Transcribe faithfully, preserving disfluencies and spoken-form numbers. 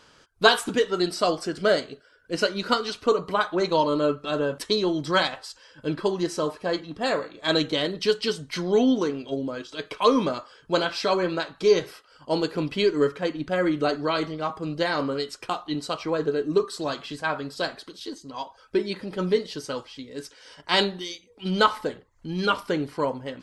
That's the bit that insulted me. It's like, you can't just put a black wig on and a, and a teal dress and call yourself Katy Perry. And again, just, just drooling almost, a coma, when I show him that gif on the computer of Katy Perry, like, riding up and down, and it's cut in such a way that it looks like she's having sex, but she's not. But you can convince yourself she is. And nothing, nothing from him.